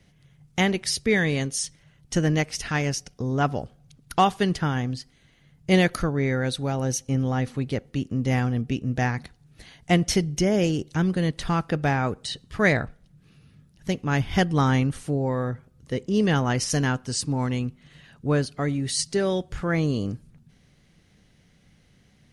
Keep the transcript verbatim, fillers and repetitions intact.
and experience to the next highest level. Oftentimes, in a career as well as in life, we get beaten down and beaten back. And today, I'm going to talk about prayer. I think my headline for the email I sent out this morning was, "Are you still praying?"